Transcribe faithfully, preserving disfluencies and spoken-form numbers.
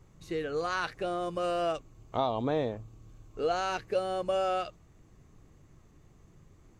He said, lock them up. Oh, man. Lock them up.